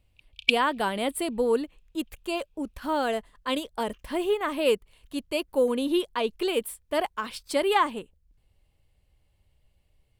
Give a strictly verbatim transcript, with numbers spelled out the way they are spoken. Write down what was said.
त्या गाण्याचे बोल इतके उथळ आणि अर्थहीन आहेत की ते कोणीही ऐकलेच तर आश्चर्य आहे.